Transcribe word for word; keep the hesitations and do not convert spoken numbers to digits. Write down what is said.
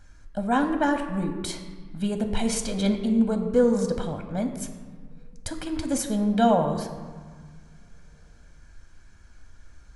A roundabout route via the postage and inward bills departments took him to the swing doors.